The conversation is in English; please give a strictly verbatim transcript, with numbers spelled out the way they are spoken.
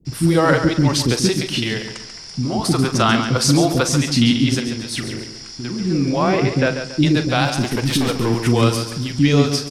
If we are a bit more specific here, most of the time a small facility is an industry. The reason why is that in the past the traditional approach was you build